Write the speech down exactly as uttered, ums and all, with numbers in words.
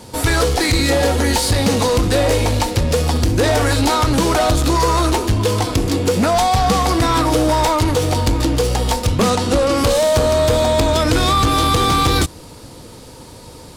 Filthy every single day. There is none who does good. No, not one. But the